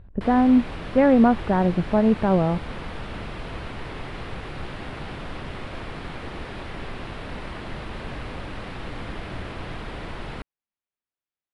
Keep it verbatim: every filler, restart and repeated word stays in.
But then, Jerry Muskrat is a funny fellow.